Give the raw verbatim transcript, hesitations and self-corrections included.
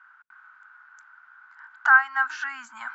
тайна в жизни.